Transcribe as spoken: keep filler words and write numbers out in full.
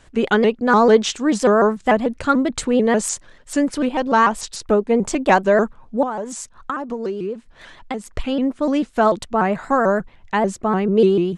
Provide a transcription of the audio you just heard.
the unacknowledged reserve that had come between us since we had last spoken together was, I believe, as painfully felt by her as by me.